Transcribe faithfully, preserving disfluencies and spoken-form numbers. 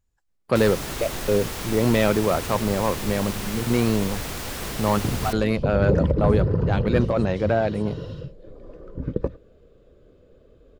ก็เลยแบบเออเลี้ยงแมวดีกว่าชอบแมวเพราะแมวมันนิ่งๆนอนทุกวันอะไรเงี้ยเออแต่เราอยากอยากไปเล่นตอนไหนก็ได้อะไรเงี้ย